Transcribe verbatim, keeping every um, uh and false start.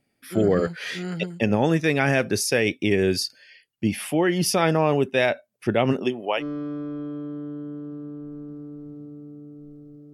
for. Mm-hmm, mm-hmm. And the only thing I have to say is before you sign on with that predominantly white